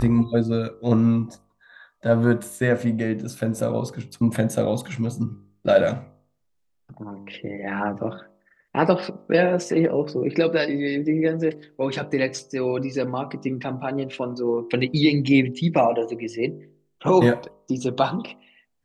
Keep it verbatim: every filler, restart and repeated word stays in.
Mäuse und da wird sehr viel Geld das Fenster rausgesch zum Fenster rausgeschmissen. Leider. Okay, ja, doch. Ja, doch, ja, das sehe ich auch so. Ich glaube, da die, die ganze, oh, ich habe die letzte, so diese Marketingkampagnen von so, von der I N G Tiba oder so gesehen. Bro, Ja, diese Bank.